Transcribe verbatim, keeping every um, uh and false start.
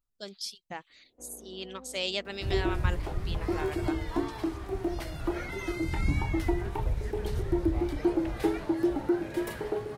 Conchita. Sí, no sé, ella también me daba malas espinas, la verdad.